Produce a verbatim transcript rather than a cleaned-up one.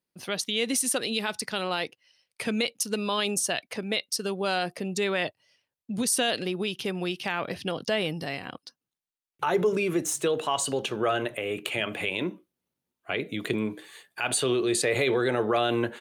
for the rest of the year. This is something you have to kind of like commit to the mindset, commit to the work and do it with certainly week in, week out, if not day in, day out. I believe it's still possible to run a campaign, right? You can absolutely say, hey, we're going to run